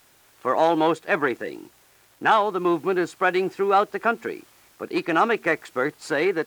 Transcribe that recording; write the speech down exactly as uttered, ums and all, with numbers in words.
for almost everything. Now the movement is spreading throughout the country, but economic experts say that